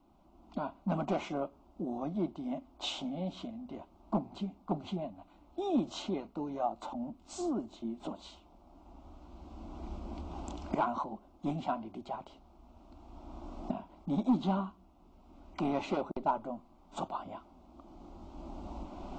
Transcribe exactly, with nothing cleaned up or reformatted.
啊，那么这是我一点浅显的贡献贡献呢，一切都要从自己做起，然后影响你的家庭。啊，你一家给社会大众做榜样。